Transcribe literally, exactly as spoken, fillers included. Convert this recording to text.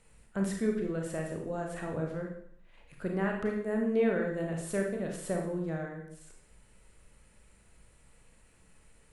Unscrupulous as it was, however, it could not bring them nearer than a circuit of several yards.